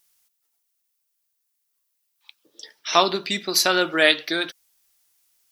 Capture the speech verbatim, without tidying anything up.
How do people celebrate Good